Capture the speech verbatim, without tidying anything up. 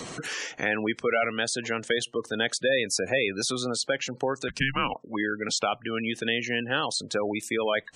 And we put out a message on Facebook the next day and said, hey, this was an inspection report that came out. We're going to stop doing euthanasia in-house until we feel like